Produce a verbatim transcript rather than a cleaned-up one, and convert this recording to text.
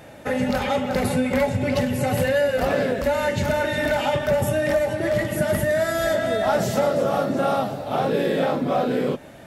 Abbası yoktu kimsesi, Kâkberin Abbası yoktu kimsesi. Aşşadranna Aliyan Veli.